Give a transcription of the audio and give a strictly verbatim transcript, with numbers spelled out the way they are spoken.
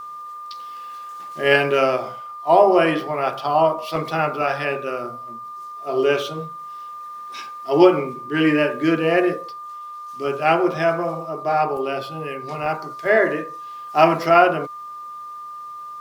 And uh, always when I taught, sometimes I had uh, a lesson. I wasn't really that good at it, but I would have a, a Bible lesson, and when I prepared it, I would try to